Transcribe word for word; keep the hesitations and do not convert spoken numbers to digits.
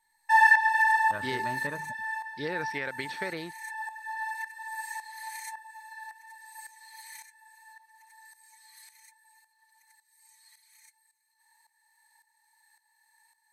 Eu achei e, bem interessante. E era assim, era bem diferente.